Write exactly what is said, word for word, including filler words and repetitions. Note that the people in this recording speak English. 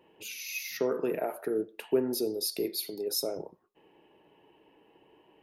shortly after Twinsen escapes from the asylum.